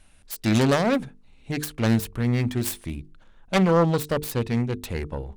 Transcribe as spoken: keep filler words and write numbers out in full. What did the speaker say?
"Still alive?" he exclaimed, springing to his feet and almost upsetting the table.